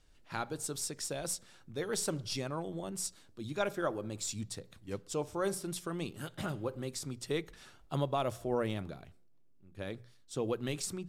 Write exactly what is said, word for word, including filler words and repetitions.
habits of success. There are some general ones, but you got to figure out what makes you tick. Yep. So for instance, for me, what makes me tick, I'm about a four a.m. guy. Okay. So what makes me